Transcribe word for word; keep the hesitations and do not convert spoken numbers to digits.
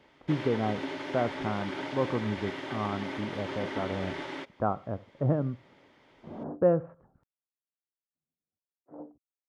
Tuesday night, fast time, local music on B F F dot amp dot F M. Best